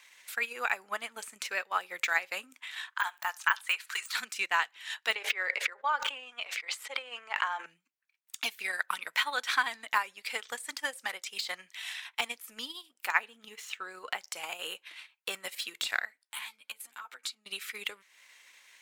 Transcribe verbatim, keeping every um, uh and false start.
for you. I wouldn't listen to it while you're driving. Um, that's not safe. Please don't do that. But if you're if you're walking, if you're sitting, um, if you're on your Peloton, uh, you could listen to this meditation, and it's me guiding you through a day in the future. And it's an opportunity for you to